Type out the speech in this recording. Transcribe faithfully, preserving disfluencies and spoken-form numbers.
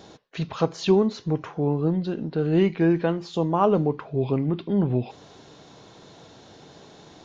Vibrationsmotoren sind in der Regel ganz normale Motoren mit Unwucht.